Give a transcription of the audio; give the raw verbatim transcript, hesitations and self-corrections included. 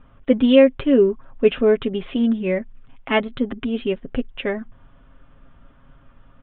The deer, too, which were to be seen here, added to the beauty of the picture.